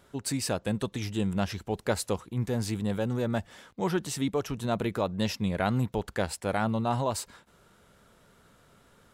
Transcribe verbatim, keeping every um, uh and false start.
Lucí sa tento týždeň v našich podcastoch intenzívne venujeme. Môžete si vypočuť napríklad dnešný ranný podcast Ráno nahlas.